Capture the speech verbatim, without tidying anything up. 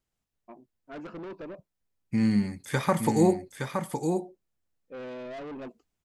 عايز اخد نقطة بقى. امم في حرف او، امم في حرف او. آه، اول غلطة.